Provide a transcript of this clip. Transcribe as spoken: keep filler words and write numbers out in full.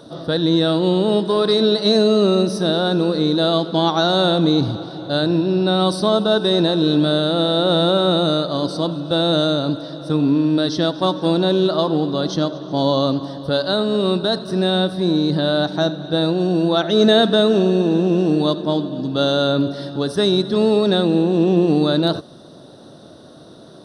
فلينظر الإنسان إلى طعامه أنا صببنا الماء صبا ثم شققنا الأرض شقا فأنبتنا فيها حبا وعنبا وقضبا وزيتونا ونخلا